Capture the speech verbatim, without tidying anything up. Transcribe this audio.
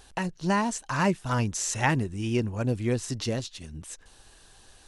At last I find sanity in one of your suggestions.